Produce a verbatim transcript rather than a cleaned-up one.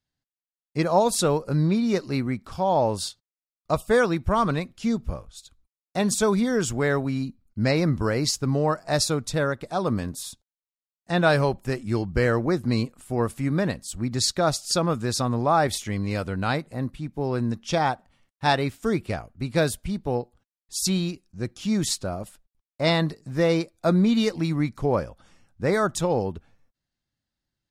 It also immediately recalls a fairly prominent Q post. And so here's where we may embrace the more esoteric elements, and I hope that you'll bear with me for a few minutes. We discussed some of this on the live stream the other night, and people in the chat had a freak out because people see the Q stuff and they immediately recoil. They are told